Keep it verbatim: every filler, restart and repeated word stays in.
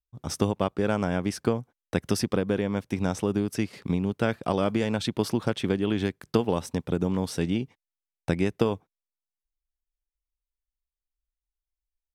a z toho papiera na javisko, tak to si preberieme v tých následujúcich minútach, ale aby aj naši posluchači vedeli, že kto vlastne predo mnou sedí, tak je to